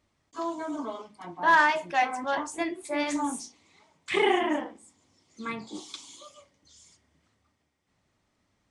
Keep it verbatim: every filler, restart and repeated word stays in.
Bye, go to watch Simpsons. Monkey.